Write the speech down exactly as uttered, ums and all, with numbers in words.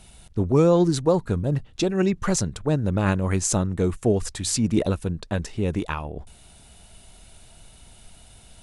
The world is welcome and generally present when the man or his son go forth to see the elephant and hear the owl.